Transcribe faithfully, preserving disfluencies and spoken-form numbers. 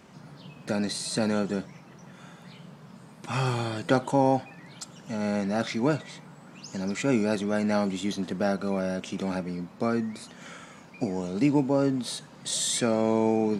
down the center of the uh, duck call, and it actually works. And I'm going to show you. As of right now, I'm just using tobacco. I actually don't have any buds or legal buds, so